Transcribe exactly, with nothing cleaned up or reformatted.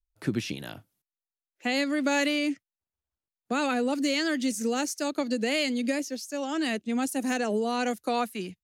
Kubashina. Hey, everybody. Wow, I love the energy. It's the last talk of the day, and you guys are still on it. You must have had a lot of coffee.